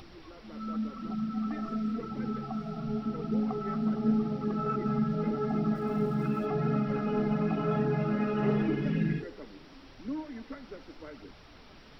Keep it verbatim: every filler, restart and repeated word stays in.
No, you can't justify this.